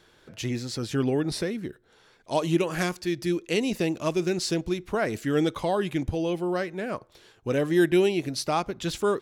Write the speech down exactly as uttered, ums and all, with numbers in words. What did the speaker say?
Jesus as your Lord and Savior. You don't have to do anything other than simply pray. If you're in the car, you can pull over right now. Whatever you're doing, you can stop it just for